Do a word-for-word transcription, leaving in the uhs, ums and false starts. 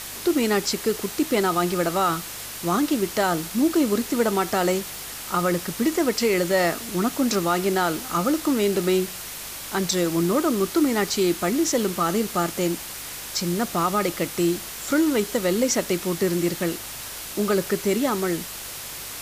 முத்து மீனாட்சிக்கு குட்டி பேனா வாங்கிவிடவா? வாங்கிவிட்டால் மூக்கை உரித்து விட மாட்டாளே. அவளுக்கு பிடித்தவற்றை எழுத உனக்கொன்று வாங்கினால் அவளுக்கும் வேண்டுமே. அன்று உன்னோடு முத்து மீனாட்சியை பள்ளி செல்லும் பாதையில் பார்த்தேன். சின்ன பாவாடை கட்டி ஃப்ரில் வைத்த வெள்ளை சட்டை போட்டிருந்தீர்கள். உங்களுக்கு தெரியாமல்